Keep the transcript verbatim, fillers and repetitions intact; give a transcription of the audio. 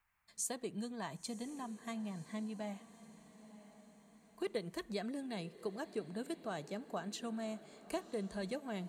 sẽ bị ngưng lại cho đến năm hai nghìn không trăm hai mươi ba. Quyết định cắt giảm lương này cũng áp dụng đối với tòa giám quản Rome, các đền thờ giáo hoàng